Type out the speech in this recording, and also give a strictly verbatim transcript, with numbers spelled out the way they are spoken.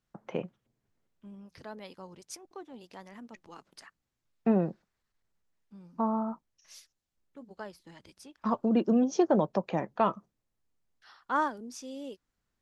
같아. 음, 그러면 이거 우리 친구 중 의견을 한번 모아보자. 응. 음, 아, 또 뭐가 있어야 되지? 아, 우리 음식은 어떻게 할까? 아, 음식.